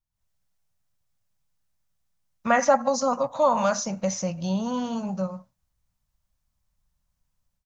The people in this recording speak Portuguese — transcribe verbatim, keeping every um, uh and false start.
Mas abusando como? Assim, perseguindo?